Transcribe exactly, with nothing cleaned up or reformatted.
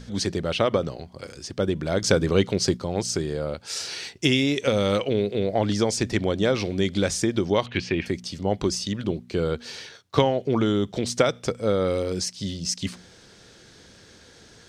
Ou c'était machin, bah non, euh, c'est pas des blagues, ça a des vraies conséquences. Et, euh, et euh, on, on, en lisant ces témoignages, on est glacé de voir que c'est effectivement possible. Donc, euh, quand on le constate, euh, ce qui, ce qui